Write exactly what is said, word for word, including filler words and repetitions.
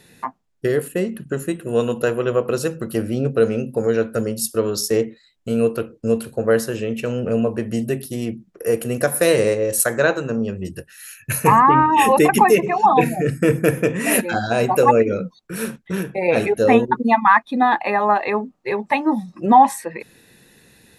Perfeito, perfeito. Vou anotar e vou levar para você, porque vinho, para mim, como eu já também disse para você em outra, em outra conversa, gente, é, um, é uma bebida que é que nem café, é sagrada na minha vida. Tem, Ah, tem outra que coisa que ter. eu amo. É, Ah, então aí, ó. exatamente. Ah, É, eu tenho então, a minha máquina, ela, eu, eu tenho, nossa,